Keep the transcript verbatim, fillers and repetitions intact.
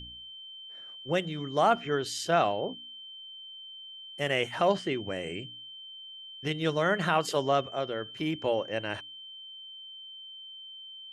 When you love yourself in a healthy way, then you learn how to love other people in a